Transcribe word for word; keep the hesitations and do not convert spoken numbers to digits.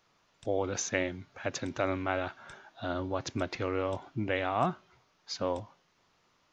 all the same pattern, doesn't matter uh, what material they are. So